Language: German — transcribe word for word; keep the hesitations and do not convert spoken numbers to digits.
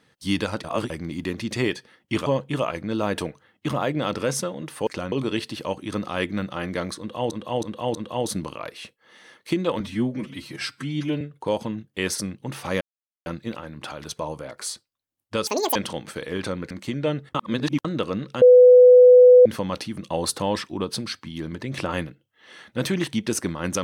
Jede hat ihre eigene Identität, ihre, ihre eigene Leitung, ihre eigene Adresse und folgerichtig auch ihren eigenen Eingangs- und Aus- und Aus- und Aus- und Außenbereich. Kinder und Jugendliche spielen, kochen, essen und feiern in einem Teil des Bauwerks. Das Zentrum für Eltern mit den Kindern, mit den anderen einen informativen Austausch oder zum Spiel mit den Kleinen. Natürlich gibt es gemeinsam